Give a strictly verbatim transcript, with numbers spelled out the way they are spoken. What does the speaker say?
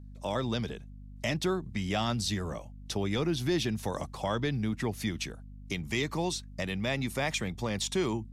are limited. Enter Beyond Zero, Toyota's vision for a carbon-neutral future. In vehicles and in manufacturing plants, too,